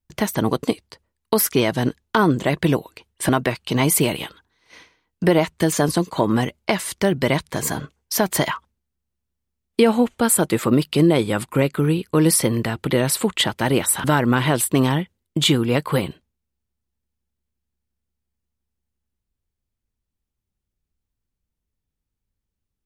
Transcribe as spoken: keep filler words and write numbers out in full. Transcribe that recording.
testa något nytt och skrev en andra epilog för en av böckerna i serien. Berättelsen som kommer efter berättelsen, så att säga. Jag hoppas att du får mycket nöje av Gregory och Lucinda på deras fortsatta resa. Varma hälsningar, Julia Quinn.